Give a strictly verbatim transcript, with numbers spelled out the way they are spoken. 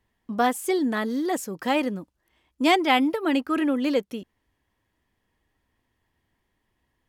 ബസിൽ നല്ല സുഖായിരുന്നു. ഞാൻ രണ്ട് മണിക്കൂറിനുള്ളിൽ എത്തി.